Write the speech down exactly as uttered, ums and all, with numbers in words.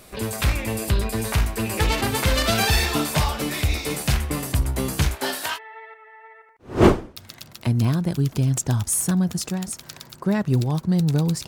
And now that we've danced off some of the stress, grab your Walkman Rose